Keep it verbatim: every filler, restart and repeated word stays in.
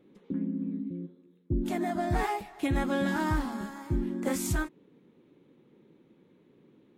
Can never lie, can never lie. There's some